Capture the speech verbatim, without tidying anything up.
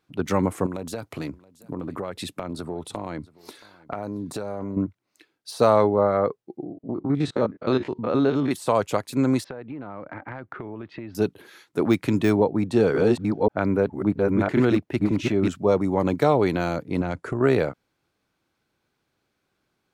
the drummer from Led Zeppelin, one of the greatest bands of all time. And um, so uh, we just got a little, a little bit sidetracked, and then we said, you know, how cool it is that, that we can do what we do, and that we, then we can really pick and choose where we want to go in our in our career.